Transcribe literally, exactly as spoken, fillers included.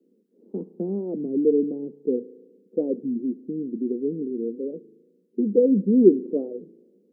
Ha ha, my little master, cried he who seemed to be the ringleader of the rest. Who bade you inquire?